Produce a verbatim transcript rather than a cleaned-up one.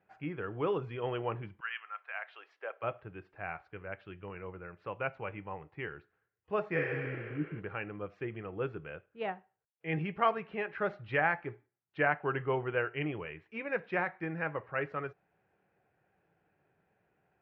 either. Will is the only one who's brave enough to actually step up to this task of actually going over there himself. That's why he volunteers. Plus, he has the reason behind him of saving Elizabeth. Yeah. And he probably can't trust Jack if Jack were to go over there anyways. Even if Jack didn't have a price on his...